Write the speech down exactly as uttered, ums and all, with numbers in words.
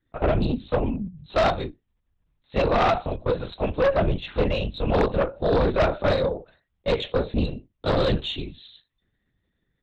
Para mim são, sabe, sei lá, são coisas completamente diferentes. Uma outra coisa, Rafael, é tipo assim, antes